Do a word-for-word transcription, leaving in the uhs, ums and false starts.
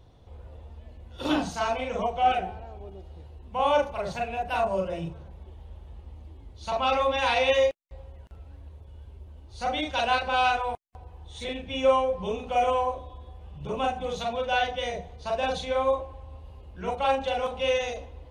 शामिल होकर बहुत प्रसन्नता हो रही। समारोह में आए सभी कलाकारों, शिल्पियों, बुनकरों, धुमंतु समुदाय के सदस्यों, लोकांचलों के